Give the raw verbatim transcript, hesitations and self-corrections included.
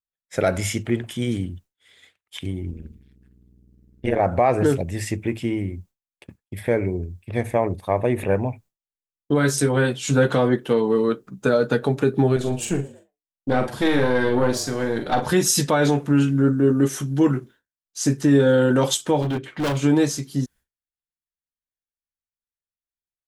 C'est la discipline qui, qui, qui est la base, et c'est la discipline qui, qui fait le, qui fait faire le travail vraiment. Ouais, c'est vrai, je suis d'accord avec toi. Ouais, ouais, t'as, t'as complètement raison dessus. Mais après, euh, ouais, c'est vrai. Après, si par exemple le, le, le- le football, c'était euh, leur sport de toute leur jeunesse et qu'ils